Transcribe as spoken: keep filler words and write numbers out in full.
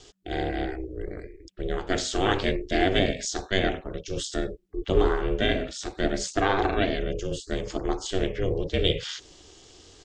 Ehm, quindi una persona che deve sapere con le giuste domande, saper estrarre le giuste informazioni più utili